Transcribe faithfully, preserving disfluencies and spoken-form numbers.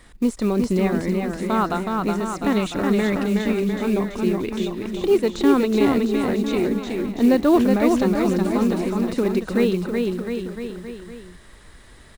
Mister Montenero's father, father is a Spanish or American Jew, I'm not clear which, but he's a charming man for a Jew, and the daughter most uncommon fond of him to a degree.